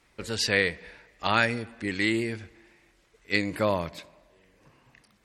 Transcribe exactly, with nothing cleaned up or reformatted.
to say, I believe in God.